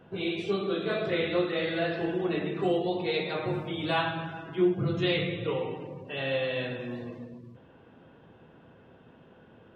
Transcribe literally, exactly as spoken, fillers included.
e sotto il cappello del Comune di Como, che è capofila di un progetto eh,